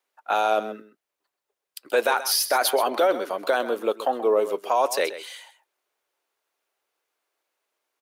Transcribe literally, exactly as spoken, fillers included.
Um, but that's that's what I'm going with. I'm going with Lokonga over Partey.